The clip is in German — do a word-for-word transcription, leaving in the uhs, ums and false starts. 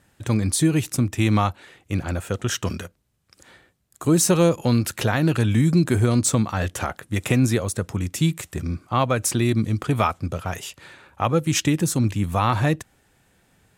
in Zürich zum Thema in einer Viertelstunde. Größere und kleinere Lügen gehören zum Alltag. Wir kennen sie aus der Politik, dem Arbeitsleben, im privaten Bereich. Aber wie steht es um die Wahrheit,